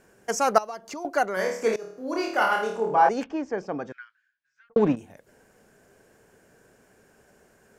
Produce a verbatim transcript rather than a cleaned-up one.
ऐसा दावा क्यों कर रहे हैं, इसके लिए पूरी कहानी को बारीकी से समझना जरूरी है।